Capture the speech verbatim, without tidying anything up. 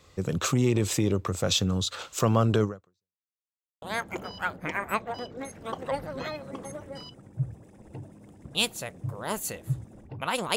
and creative theater professionals from underrepresented. It's aggressive, but I like